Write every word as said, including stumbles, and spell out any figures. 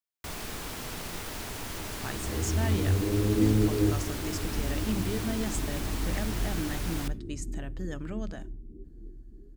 Pfizer Sverige. I min podcast att diskutera inbjudna gäster ett aktuellt ämne inom ett visst terapiområde.